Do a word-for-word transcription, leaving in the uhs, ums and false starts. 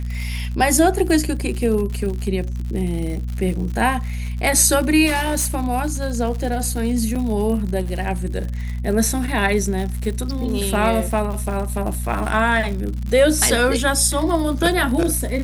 Mas outra coisa que eu, que eu, que eu queria é, perguntar é sobre as famosas alterações de humor da grávida. Elas são reais, né? Porque todo mundo Sim, fala, é. fala, fala, fala, fala. Ai, meu Deus do céu, eu já sou uma montanha-russa.